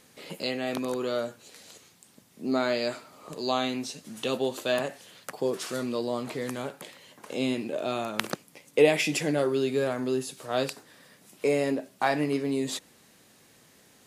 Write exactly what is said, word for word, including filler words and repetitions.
and I mowed uh, my uh, lines double fat, quote from the Lawn Care Nut, and um, it actually turned out really good. I'm really surprised, and I didn't even use